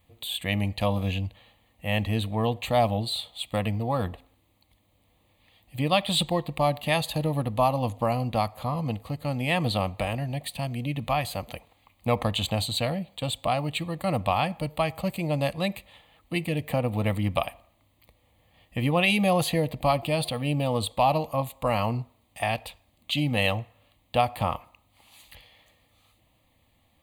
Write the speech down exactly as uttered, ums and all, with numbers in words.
streaming television, and his world travels spreading the word. If you'd like to support the podcast, head over to bottle of brown dot com and click on the Amazon banner next time you need to buy something. No purchase necessary, just buy what you were going to buy, but by clicking on that link, we get a cut of whatever you buy. If you want to email us here at the podcast, our email is bottleofbrown at gmail dot com.